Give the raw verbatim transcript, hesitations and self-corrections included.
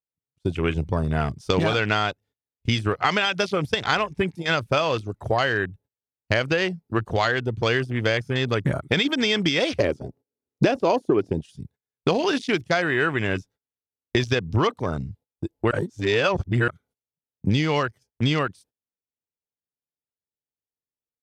situation playing out. So yeah. whether or not he's, re- I mean, I, that's what I'm saying. I don't think the N F L is required. Have they required the players to be vaccinated? Like, yeah. and even the N B A hasn't. That's also what's interesting. The whole issue with Kyrie Irving is, is that Brooklyn, where right. New York, New York